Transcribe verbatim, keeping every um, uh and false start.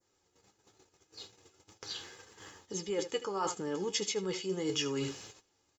сбер ты классная лучше чем афина и джой